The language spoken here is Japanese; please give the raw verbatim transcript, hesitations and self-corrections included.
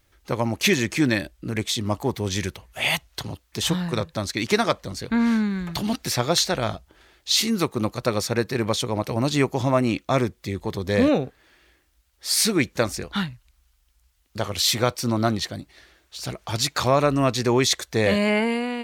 だからもうきゅうじゅうきゅうねんの歴史に幕を閉じるとえっと思ってショックだったんですけど、はい、行けなかったんですよ、うん、と思って探したら親族の方がされてる場所がまた同じ横浜にあるっていうことですぐ行ったんですよ、はい、だからしがつの何日かに。そしたら味変わらぬ味で美味しくて、え